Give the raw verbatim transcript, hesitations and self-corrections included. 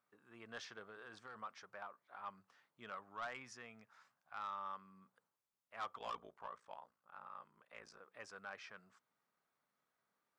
the initiative is very much about, um, you know, raising um, our global profile um, as a as a nation